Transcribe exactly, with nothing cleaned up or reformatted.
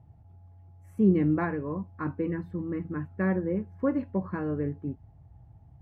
Sin embargo, apenas un mes más tarde fue despojado del título.